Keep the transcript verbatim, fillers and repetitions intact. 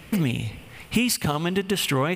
me. He's coming to destroy